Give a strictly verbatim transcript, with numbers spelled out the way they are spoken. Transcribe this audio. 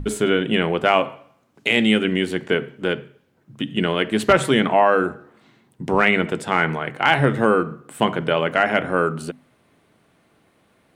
just that, you know, without any other music that, that, you know, like, especially in our brain at the time, like, I had heard Funkadelic, I had heard